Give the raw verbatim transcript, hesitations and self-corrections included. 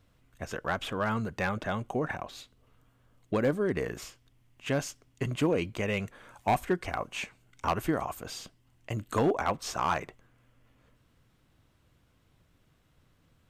as it wraps around the downtown courthouse. Whatever it is, just enjoy getting off your couch, out of your office, and go outside.